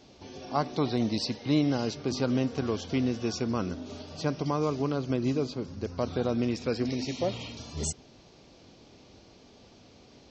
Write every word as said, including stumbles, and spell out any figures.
Actos de indisciplina, especialmente los fines de semana. ¿Se han tomado algunas medidas de parte de la administración municipal?